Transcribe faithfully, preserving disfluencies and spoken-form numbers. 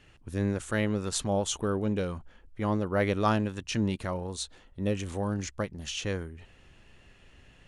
Within the frame of the small square window, beyond the ragged line of the chimney cowls, an edge of orange brightness showed.